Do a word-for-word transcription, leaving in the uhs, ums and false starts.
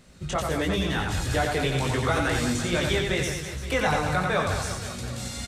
Lucha femenina, Jacqueline Moyogana y Lucía Yepes quedaron campeonas.